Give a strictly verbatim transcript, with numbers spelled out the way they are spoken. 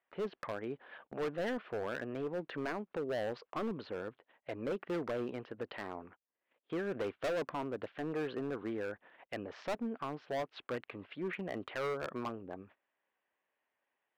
his party were therefore enabled to mount the walls unobserved and make their way into the town. Here they fell upon the defenders in the rear, and the sudden onslaught spread confusion and terror among them.